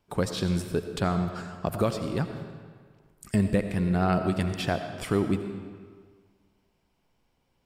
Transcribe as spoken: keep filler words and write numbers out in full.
questions that um, I've got here, and Beck can uh, we can chat through it with